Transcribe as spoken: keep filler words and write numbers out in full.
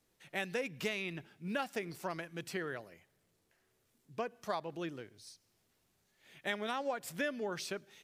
and they gain nothing from it materially, but probably lose. And when I watch them worship,